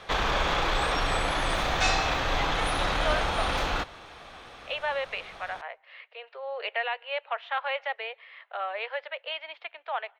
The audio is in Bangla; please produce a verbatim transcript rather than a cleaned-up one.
এইভাবে পেশ করা হয়, কিন্তু এটা লাগিয়ে ফর্সা হয়ে যাবে, এ হয়ে যাবে, এই জিনিসটা কিন্তু অনেক